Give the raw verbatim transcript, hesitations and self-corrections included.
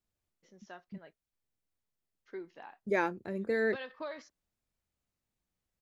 and stuff can like prove that. Yeah, I think they're. But of course,